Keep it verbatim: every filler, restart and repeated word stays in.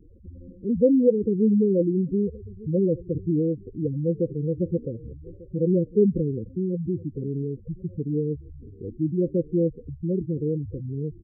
Un periodo de vino olimpi molles partides i amb moltes ganes de fer coses. Farem la compra i la seva, visitarem els cafeteries, les biblioteques, esmorzarem també